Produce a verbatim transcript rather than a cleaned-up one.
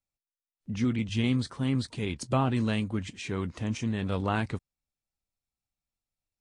Judy James claims Kate's body language showed tension and a lack of